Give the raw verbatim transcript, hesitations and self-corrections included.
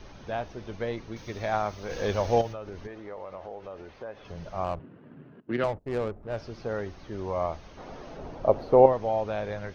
that's a debate we could have in a whole nother video and a whole nother session. Um, we don't feel it's necessary to uh, absorb all that energy.